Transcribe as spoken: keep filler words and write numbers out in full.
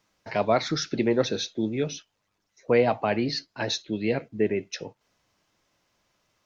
acabar sus primeros estudios, fue a París a estudiar Derecho.